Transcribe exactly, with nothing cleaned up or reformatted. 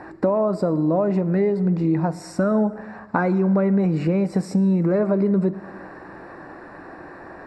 tosa, loja mesmo de ração, aí uma emergência assim, leva ali no